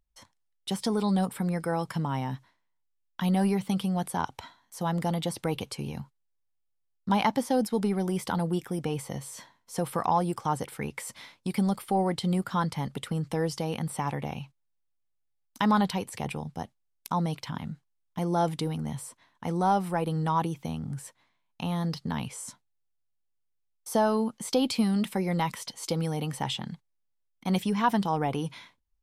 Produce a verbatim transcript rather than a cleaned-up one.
Just a little note from your girl, Kamaya. I know you're thinking what's up, so I'm gonna just break it to you. My episodes will be released on a weekly basis, so for all you closet freaks, you can look forward to new content between Thursday and Saturday. I'm on a tight schedule, but I'll make time. I love doing this. I love writing naughty things. And nice. So stay tuned for your next stimulating session. And if you haven't already,